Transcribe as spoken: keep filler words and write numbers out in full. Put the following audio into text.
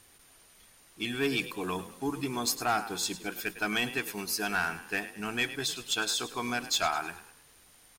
Il veicolo, pur dimostratosi perfettamente funzionante, non ebbe successo commerciale.